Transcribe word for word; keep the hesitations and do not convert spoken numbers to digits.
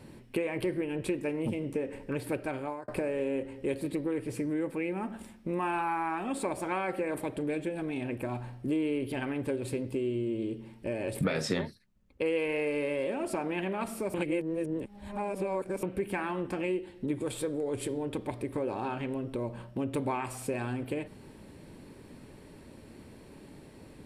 che anche qui non c'entra niente rispetto al rock e, e a tutto quello che seguivo prima, ma non so, sarà che ho fatto un viaggio in America, lì chiaramente lo senti eh, Beh, sì. spesso, e non so, mi è rimasto un country di queste voci molto particolari, molto, molto basse anche,